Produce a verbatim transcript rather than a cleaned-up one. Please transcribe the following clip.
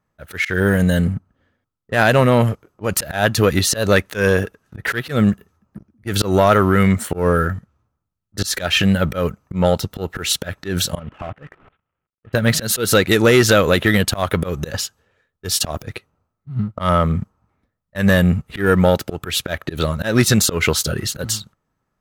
for sure. And then, yeah, I don't know what to add to what you said. Like the, the curriculum gives a lot of room for discussion about multiple perspectives on topic, if that makes sense. So it's like, it lays out, like, you're going to talk about this, this topic. Mm-hmm. Um, and then here are multiple perspectives on, at least in social studies. That's,